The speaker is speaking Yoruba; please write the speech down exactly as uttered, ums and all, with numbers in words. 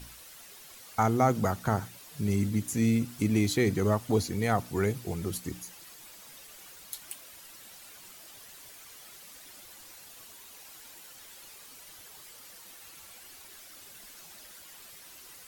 Alágbàká ní ibi tí iléeṣẹ́ ìjọba pọ̀ sí ní Àkúrẹ́, Ondo State.